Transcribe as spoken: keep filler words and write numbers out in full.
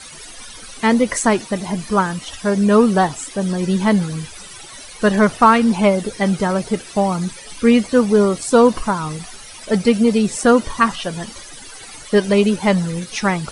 And excitement had blanched her no less than Lady Henry. But her fine head and delicate form breathed a will so proud, a dignity so passionate, that Lady Henry shrank